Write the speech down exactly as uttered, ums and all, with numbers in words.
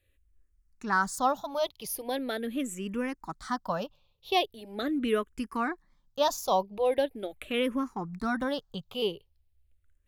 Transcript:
ক্লাছৰ সময়ত কিছুমান মানুহে যিদৰে কথা কয় সেয়া ইমান বিৰক্তিকৰ। এয়া চকবোৰ্ডত নখেৰে হোৱা শব্দৰ দৰে একে।